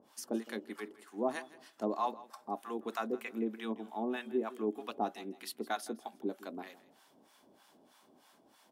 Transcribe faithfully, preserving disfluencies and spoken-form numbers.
इसका link activate भी हुआ है। तब अब आप लोगों को बता दें कि अगले वीडियो हम ऑनलाइन भी आप लोगों को बता देंगे किस प्रकार से फॉर्म फिलअप करना है।